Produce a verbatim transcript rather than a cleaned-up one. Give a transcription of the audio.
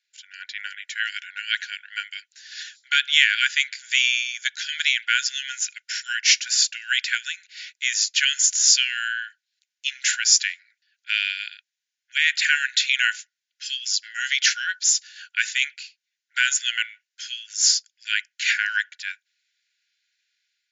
after nineteen ninety-two, I don't know, I can't remember. But yeah, I think the, the comedy in Baz Luhrmann's approach to storytelling is just so interesting. Uh, where Tarantino pulls movie tropes, I think Baz Luhrmann pulls like character